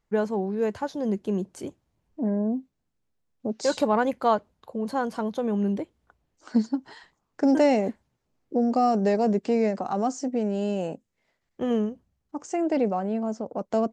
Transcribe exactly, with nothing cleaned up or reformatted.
그래서 우유에 타주는 느낌이 있지. 음, 이렇게 그렇지. 말하니까 공차는 장점이 없는데? 근데 뭔가 내가 느끼기에 그 아마스빈이 응, 학생들이 많이 가서 왔다